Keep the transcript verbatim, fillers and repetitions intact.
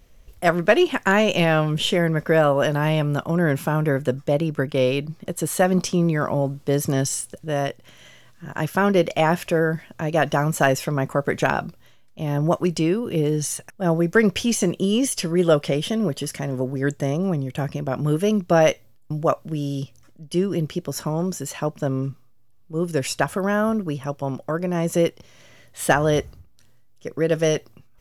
Everybody, I am Sharon McGrill, and I am the owner and founder of the Betty Brigade. It's a seventeen-year-old business that I founded after I got downsized from my corporate job. And what we do is, well, we bring peace and ease to relocation, which is kind of a weird thing when you're talking about moving. But what we do in people's homes is help them move their stuff around. We help them organize it, sell it, get rid of it,